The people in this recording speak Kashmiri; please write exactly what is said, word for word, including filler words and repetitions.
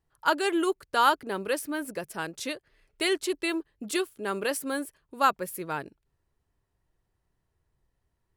اگر لوٗکھ طاق نمبرَس منٛز گژھَان چھِ تیٚلہِ چھِ تِم جُف نمبرَس منٛز واپس یِوان۔